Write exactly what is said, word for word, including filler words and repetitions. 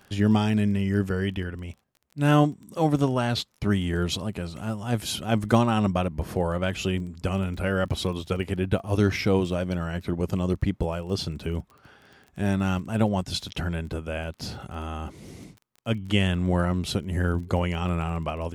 You're mine and you're very dear to me. Now, over the last three years, like I, I've I've gone on about it before. I've actually done entire episodes dedicated to other shows I've interacted with and other people I listen to. And um, I don't want this to turn into that, uh, again, where I'm sitting here going on and on about all